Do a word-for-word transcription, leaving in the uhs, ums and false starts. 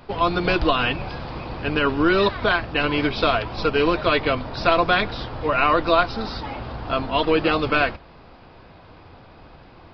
on the midline, and they're real fat down either side. So they look like um, saddlebags or hourglasses um, all the way down the back.